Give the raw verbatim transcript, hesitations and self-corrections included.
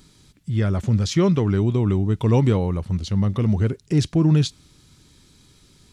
y a la Fundación W W W Colombia o la Fundación Banco de la Mujer es por un estudio